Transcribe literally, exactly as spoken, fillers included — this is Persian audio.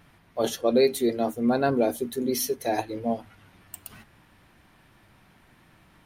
آشغالای توی ناف منم رفته تو لیست تحریما.